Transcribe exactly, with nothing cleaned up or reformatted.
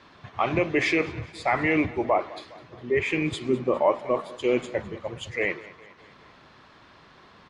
Under Bishop Samuel Gobat, relations with the Orthodox Church had become strained.